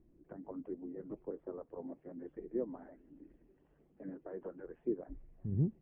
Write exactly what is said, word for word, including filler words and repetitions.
están contribuyendo pues a la promoción de ese idioma en, en el país donde residan. Uh-huh.